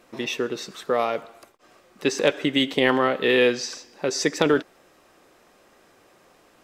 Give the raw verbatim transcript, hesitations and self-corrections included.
be sure to subscribe. This F P V camera is has six hundred